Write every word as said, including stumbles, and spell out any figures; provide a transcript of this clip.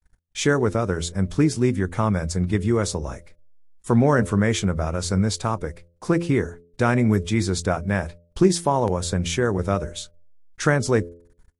Share with others and please leave your comments and give us a like. For more information about us and this topic, click here, dining with jesus dot net. Please follow us and share with others. Translate